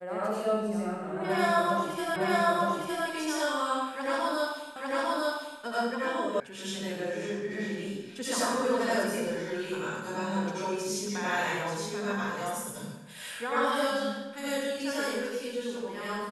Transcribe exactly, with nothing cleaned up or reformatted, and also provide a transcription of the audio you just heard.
然后听音响，然后呢，我听，然后我听那个音响啊，然后呢，然后呢，呃，然后我就是那个日日历，就小朋友他有自己的日历嘛，对吧？他们周一七七八八，然后七七八八八这样子的。然后还有还有这音响也会贴着我们要